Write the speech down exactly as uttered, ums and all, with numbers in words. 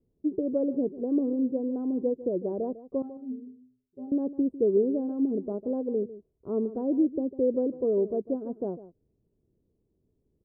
Table घेतलें म्हणून जेन्ना म्हज्या शेजाऱ्याक कळ्ळें तेन्ना तीं सगळीं जाणां म्हणपाक लागलीं, आमकांय बी तें टेबल पळोवपाचें आसा.